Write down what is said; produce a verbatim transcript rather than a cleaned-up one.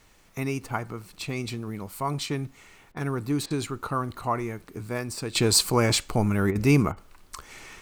any type of change in renal function, and it reduces recurrent cardiac events such as flash pulmonary edema.